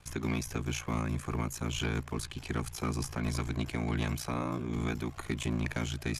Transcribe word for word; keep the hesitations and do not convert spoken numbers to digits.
Z tego miejsca wyszła informacja, że polski kierowca zostanie zawodnikiem Williamsa. Według dziennikarzy tej